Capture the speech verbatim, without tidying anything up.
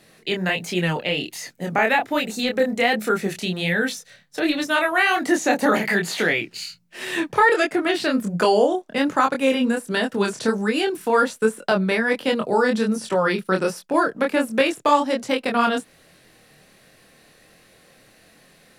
in nineteen oh eight. And by that point, he had been dead for fifteen years, so he was not around to set the record straight. Part of the commission's goal in propagating this myth was to reinforce this American origin story for the sport because baseball had taken on a